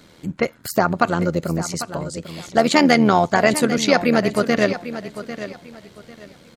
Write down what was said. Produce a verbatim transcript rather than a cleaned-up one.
Stiamo parlando dei Promessi Sposi. La vicenda è nota. Renzo e Lucia, prima di poter